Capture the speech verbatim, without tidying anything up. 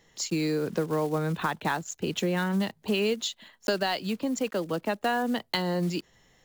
to the Rural Women Podcast Patreon page so that you can take a look at them and